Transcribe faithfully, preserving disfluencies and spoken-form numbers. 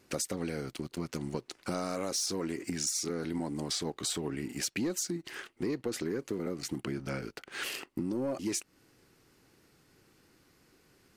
оставляют вот в этом вот рассоле из лимонного сока, соли и специй, и после этого радостно поедают. Но есть